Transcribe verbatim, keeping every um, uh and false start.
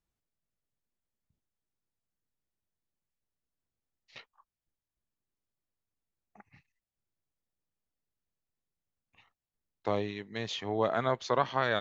طيب ماشي. هو انا بصراحه